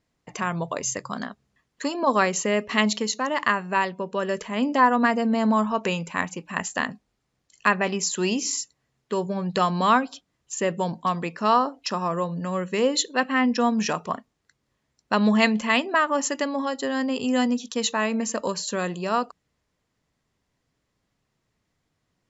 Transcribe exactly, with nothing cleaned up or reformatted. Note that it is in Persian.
تر مقایسه کنم. تو این مقایسه پنج کشور اول با بالاترین درآمد معمارها به این ترتیب هستند. اولی سوئیس، دوم دانمارک، سوم آمریکا، چهارم نروژ و پنجم ژاپن. و مهمترین مقاصد مهاجران ایرانی که کشورهایی مثل استرالیا،